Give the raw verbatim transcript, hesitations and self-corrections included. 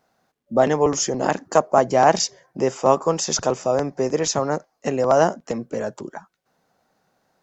Van evolucionar cap a llars de foc on s'escalfaven pedres a una elevada temperatura.